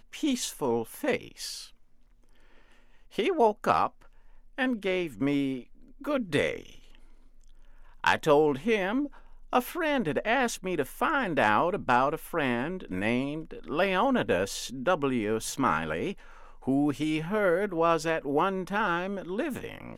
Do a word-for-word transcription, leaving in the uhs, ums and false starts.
peaceful face. He woke up and gave me good day. I told him a friend had asked me to find out about a friend named Leonidas W. Smiley, who he heard was at one time living